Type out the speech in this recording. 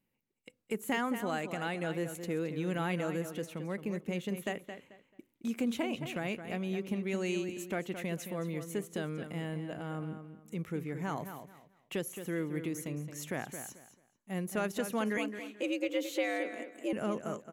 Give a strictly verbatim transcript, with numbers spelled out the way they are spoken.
It sounds, it sounds like, like, and I know, and I know this too, and you and I know this just from working with patients, that you can change, right? I mean, you can really start to transform your system and um, improve your health just through reducing stress. And so I was just wondering if you could just share, you know,